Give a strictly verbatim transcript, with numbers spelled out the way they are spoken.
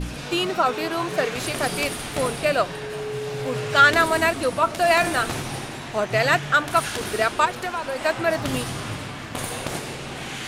तीन फावटीं रूम सर्विशी खातीर फोन केलो, पूण काना मनार घेवपाक तयार ना. हॉटेलांत आमकां कुत्र्या पाश्ट वागयतात मरे तुमी.